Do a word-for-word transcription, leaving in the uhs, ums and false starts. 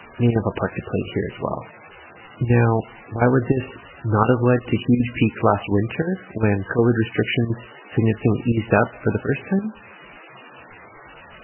and of a parking plate here as well. Now, why would this not have led to huge peaks last winter when COVID restrictions significantly eased up for the first time?